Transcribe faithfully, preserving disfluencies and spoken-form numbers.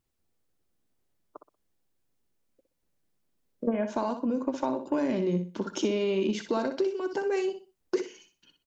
É, fala comigo que eu falo com ele, porque explora tua irmã também.